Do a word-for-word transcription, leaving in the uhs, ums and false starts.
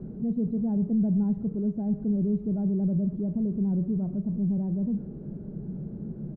नशे के आदतन बदमाश को पुलिस आयुक्त के निर्देश के बाद जिला बदर किया था, लेकिन आरोपी वापस अपने घर आ गया था।